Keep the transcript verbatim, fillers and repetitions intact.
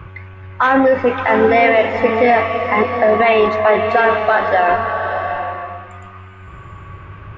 All music and lyrics written and arranged by John Butler.